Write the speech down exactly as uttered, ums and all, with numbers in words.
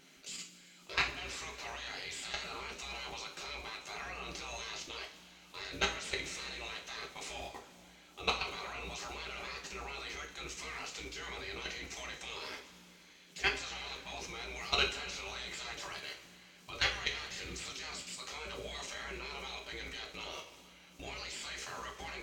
I'm not from Paradise. I thought I was a combat veteran until last night. I had never seen something like that before. Another veteran was reminded of acting around the Hürtgen forest in Germany in nineteen forty-five. Chances are that both men were unintentionally exaggerating, but their reaction suggests the kind of warfare not developing in Vietnam. Morley Safer reporting